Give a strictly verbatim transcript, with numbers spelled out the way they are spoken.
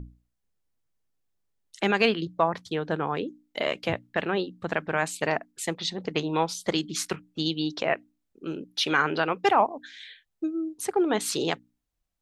e magari li portino da noi, eh, che per noi potrebbero essere semplicemente dei mostri distruttivi che mh, ci mangiano, però mh, secondo me sì,